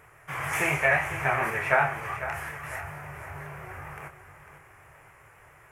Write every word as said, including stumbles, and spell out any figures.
Sem interesse, então vamos deixar? deixar.